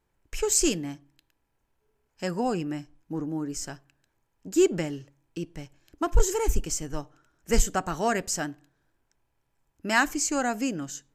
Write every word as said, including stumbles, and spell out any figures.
«Ποιος είναι?» «Εγώ είμαι», μουρμούρισα. «Γκίμπελ», είπε. «Μα πώς βρέθηκες εδώ? Δεν σου τα απαγόρεψαν?» «Με άφησε ο Ραβίνος»,